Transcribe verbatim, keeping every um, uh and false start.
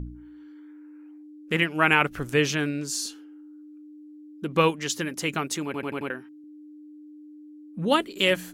They didn't run out of provisions. The boat just didn't take on too much water. What if